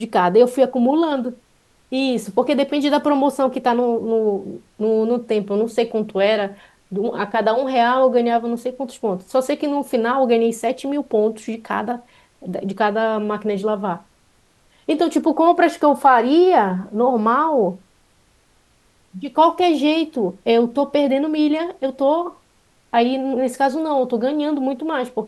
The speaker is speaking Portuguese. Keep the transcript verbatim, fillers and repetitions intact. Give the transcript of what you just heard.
de cada. Eu fui acumulando. Isso, porque depende da promoção que tá no, no, no, no tempo. Eu não sei quanto era. Do- A cada um real eu ganhava não sei quantos pontos. Só sei que no final eu ganhei sete mil pontos de cada, de cada máquina de lavar. Então, tipo, compras que eu faria normal, de qualquer jeito, eu tô perdendo milha, eu tô. Aí, nesse caso, não, eu tô ganhando muito mais,